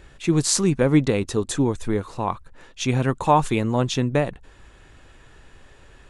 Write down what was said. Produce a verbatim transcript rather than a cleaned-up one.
She would sleep every day till two or three o'clock. She had her coffee and lunch in bed.